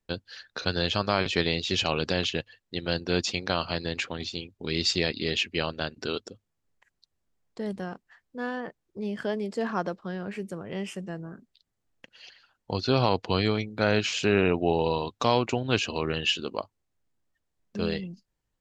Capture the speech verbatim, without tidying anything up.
可能上大学联系少了，但是你们的情感还能重新维系，也是比较难得的。对的。那你和你最好的朋友是怎么认识的呢？我最好的朋友应该是我高中的时候认识的吧？对。嗯。